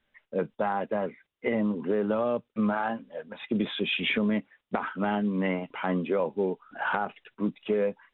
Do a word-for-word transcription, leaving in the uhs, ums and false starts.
بعد از انقلاب من مثل بیست و ششم بهمن پنجاه و هفت بود که